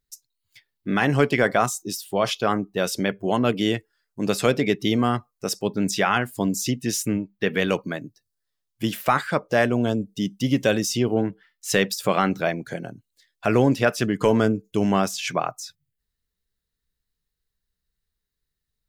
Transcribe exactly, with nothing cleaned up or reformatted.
Mein heutiger Gast ist Vorstand der SMAP One A G und das heutige Thema das Potenzial von Citizen Development, wie Fachabteilungen die Digitalisierung selbst vorantreiben können. Hallo und herzlich willkommen, Thomas Schwarz.